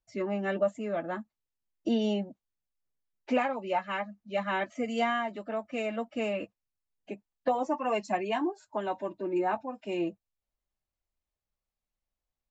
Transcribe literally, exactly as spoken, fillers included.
en algo así, ¿verdad? Y claro, viajar, viajar sería, yo creo que es lo que, que todos aprovecharíamos con la oportunidad porque